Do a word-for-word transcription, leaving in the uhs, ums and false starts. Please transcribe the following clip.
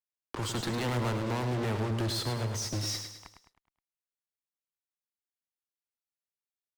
Pour soutenir l'amendement numéro deux cent vingt-six.